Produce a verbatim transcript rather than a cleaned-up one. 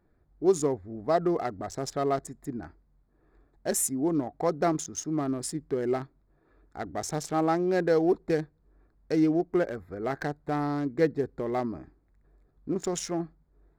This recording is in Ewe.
Wozɔ ʋu va ɖo agbasasra la titina. Esi wonɔ kɔ dam susumanɔsitɔe la, agbasasra la ŋe ɖe wo te eye wo kple eve la katã ge dze tɔ la me. Nusɔsrɔ̃